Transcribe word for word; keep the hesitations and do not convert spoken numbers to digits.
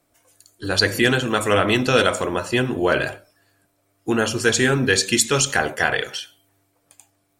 La sección es un afloramiento de la Formación Wheeler, una sucesión de esquistos calcáreos.